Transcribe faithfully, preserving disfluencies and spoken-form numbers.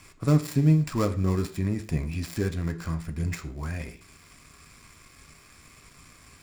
Without seeming to have noticed anything, he said in a confidential way,